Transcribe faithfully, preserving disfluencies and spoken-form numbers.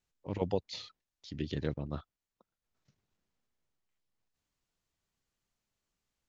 Robot gibi geliyor bana.